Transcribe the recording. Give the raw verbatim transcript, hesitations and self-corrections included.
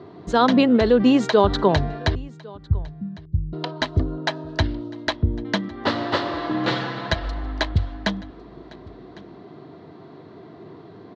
zambian melodies dot com